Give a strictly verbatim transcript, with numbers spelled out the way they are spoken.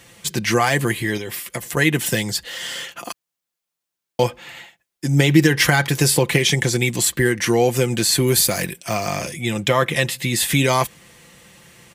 the driver here. They're f- afraid of things. Uh, maybe they're trapped at this location because an evil spirit drove them to suicide. Uh, you know, dark entities feed off